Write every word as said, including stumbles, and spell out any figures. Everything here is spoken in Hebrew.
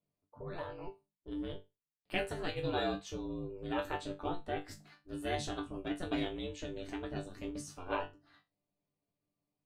כולנו. כן צריך להגיד אולי עוד שהוא מילה אחת של קונטקסט, וזה שאנחנו בעצם בימים של מלחמת האזרחים בספרד.